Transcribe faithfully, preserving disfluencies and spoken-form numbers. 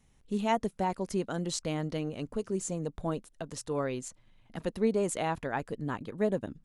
He had the faculty of understanding and quickly seeing the point of the stories, and for three days after, I could not get rid of him.